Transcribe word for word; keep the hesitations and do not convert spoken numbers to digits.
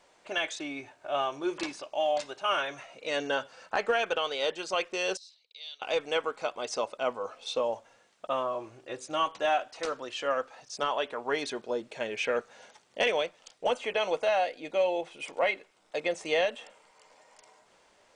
can actually uh, move these all the time, and uh, I grab it on the edges like this, and I have never cut myself ever. So um, it's not that terribly sharp. It's not like a razor blade kind of sharp. Anyway, once you're done with that, you go right against the edge